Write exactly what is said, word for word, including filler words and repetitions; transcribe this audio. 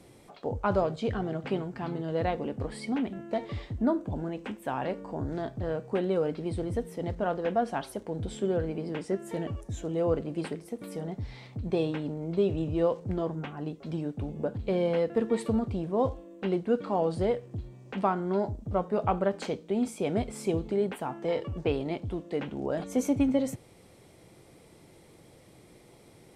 ad oggi, a meno che non cambino le regole prossimamente, non può monetizzare con eh, quelle ore di visualizzazione, però deve basarsi appunto sulle ore di visualizzazione, sulle ore di visualizzazione dei, dei video normali di YouTube. E per questo motivo le due cose vanno proprio a braccetto insieme se utilizzate bene tutte e due. Se siete interessati